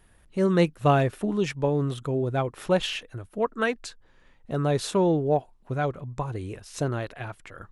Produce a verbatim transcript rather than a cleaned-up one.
He'll make thy foolish bones go without flesh in a fortnight, and thy soul walk without a body a sennight after.